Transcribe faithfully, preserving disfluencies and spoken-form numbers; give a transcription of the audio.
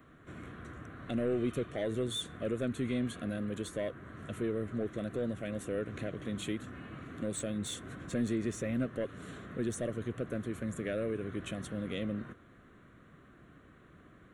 I know we took positives out of them two games, and then we just thought if we were more clinical in the final third and kept a clean sheet, you know, it sounds sounds easy saying it, but we just thought if we could put them two things together, we'd have a good chance of winning the game. And